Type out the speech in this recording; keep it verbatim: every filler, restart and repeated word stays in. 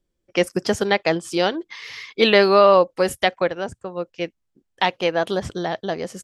que escuchas una canción y luego pues te acuerdas como que a qué edad las- la, la habías